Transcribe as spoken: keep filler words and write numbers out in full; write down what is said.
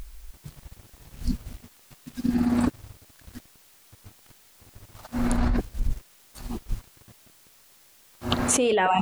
Sí, la